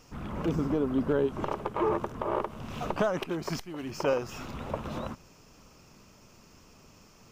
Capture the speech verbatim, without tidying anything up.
This is gonna be great. I'm kind of curious to see what he says.